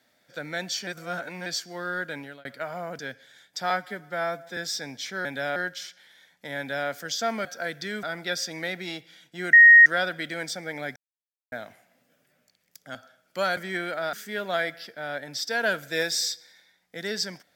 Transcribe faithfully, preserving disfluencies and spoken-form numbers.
the mention in this word, and you're like, oh, to talk about this in church. And, uh, church. and uh, for some, I do, I'm guessing maybe you would rather be doing something like that now. Uh, but if you uh, feel like uh, instead of this, it is important